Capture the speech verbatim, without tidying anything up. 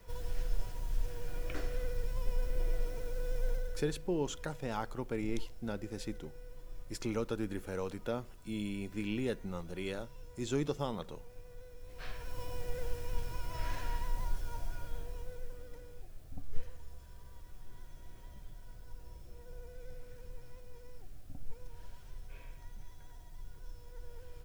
Ξέρεις πως κάθε άκρο περιέχει την αντίθεσή του. Η σκληρότητα την τρυφερότητα, η δειλία την ανδρεία, η ζωή το θάνατο.